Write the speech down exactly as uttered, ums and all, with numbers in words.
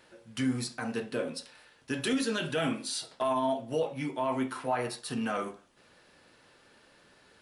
do's and the don'ts. The do's and the don'ts are what you are required to know